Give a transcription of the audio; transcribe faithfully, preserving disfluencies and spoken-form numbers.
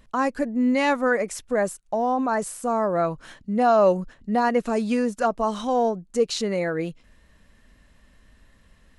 I could never express all my sorrow. No, not if I used up a whole dictionary.